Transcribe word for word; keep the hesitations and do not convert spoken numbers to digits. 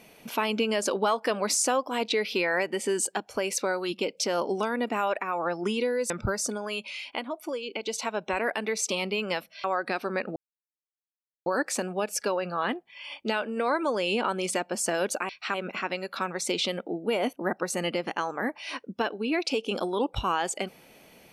finding us, welcome. We're so glad you're here. This is a place where we get to learn about our leaders and personally, and hopefully just have a better understanding of how our government works and what's going on. Now, normally on these episodes, I'm having a conversation with Representative Elmer, but we are taking a little pause and